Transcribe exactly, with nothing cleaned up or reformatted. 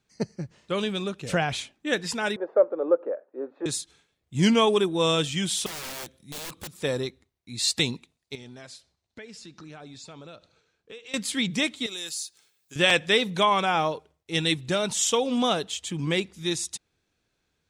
Don't even look at Trash. it. Yeah, it's not even something to look at. It's just, you know what it was. You saw it. You look pathetic. You stink. And that's basically how you sum it up. It's ridiculous that they've gone out and they've done so much to make this. T-